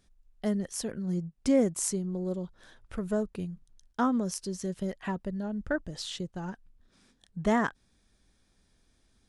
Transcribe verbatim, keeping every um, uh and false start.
and it certainly did seem a little provoking, almost as if it happened on purpose, she thought. That